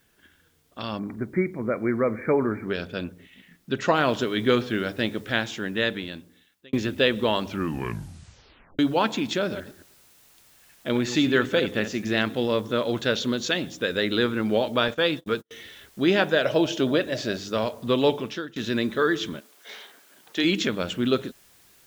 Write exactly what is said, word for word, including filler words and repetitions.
um, the people that we rub shoulders with and the trials that we go through. I think of Pastor and Debbie and things that they've gone through. We watch each other and we see their faith. That's the example of the Old Testament saints, that they lived and walked by faith. But we have that host of witnesses. The, the local church is an encouragement to each of us. We look at